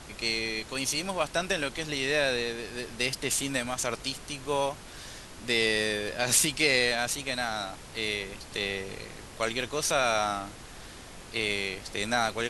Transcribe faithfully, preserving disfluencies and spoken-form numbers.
que coincidimos bastante en lo que es la idea de, de, de este cine más artístico. De, así que así que nada, eh, este, cualquier cosa, eh, este, nada, cualquier